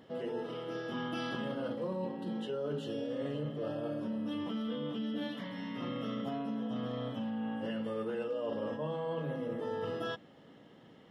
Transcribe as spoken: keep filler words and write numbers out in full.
And I hope the judge ain't blind. Amarillo, my morning.